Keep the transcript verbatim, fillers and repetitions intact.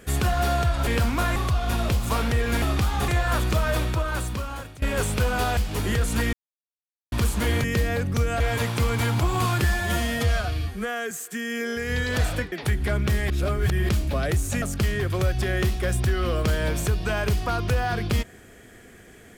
Ты моя фамилия, я в твоем паспорте стою. Если посмеет глаза, никто не будет. Я на стилистике, ты ко мне шови. Твои сиськи, платья и костюмы все дарят подарки.